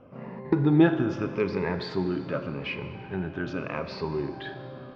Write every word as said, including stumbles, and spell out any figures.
The myth is that there's an absolute definition and that there's an absolute